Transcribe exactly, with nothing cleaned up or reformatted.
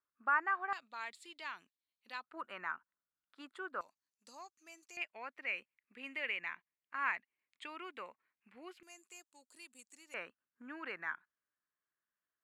ᱵᱟᱱᱟ ᱦᱚᱲᱟᱜ ᱵᱟᱹᱲᱥᱤ ᱰᱟᱝ ᱨᱟᱹᱯᱩᱫ ᱮᱱᱟ, ᱠᱤᱪᱩ ᱫᱚ ᱫᱷᱚᱯ ᱢᱮᱱᱛᱮ ᱚᱛ ᱨᱮᱭ ᱵᱷᱤᱸᱫᱟᱹᱲ ᱮᱱᱟ ᱟᱨ ᱪᱳᱨᱩ ᱫᱚ ᱵᱷᱩᱥ ᱢᱮᱱᱛᱮ ᱯᱩᱠᱷᱨᱤ ᱵᱷᱤᱛᱨᱤ ᱨᱮᱭ ᱧᱩᱨ ᱮᱱᱟ ᱾